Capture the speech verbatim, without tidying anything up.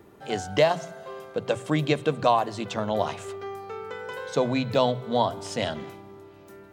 is death, but the free gift of God is eternal life. So we don't want sin.